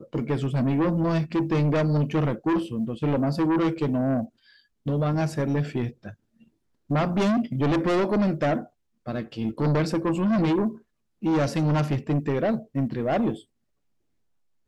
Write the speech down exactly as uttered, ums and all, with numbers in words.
porque sus amigos no es que tengan muchos recursos, entonces lo más seguro es que no, no van a hacerle fiesta. Más bien, yo le puedo comentar para que él converse con sus amigos y hacen una fiesta integral entre varios.